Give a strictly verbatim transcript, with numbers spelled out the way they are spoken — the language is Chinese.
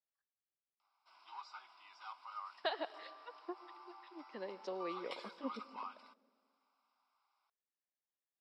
可能你周围有。